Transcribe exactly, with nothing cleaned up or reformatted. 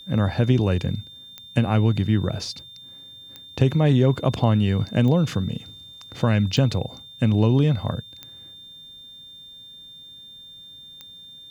and are heavy laden, and I will give you rest. Take my yoke upon you and learn from me, for I am gentle and lowly in heart,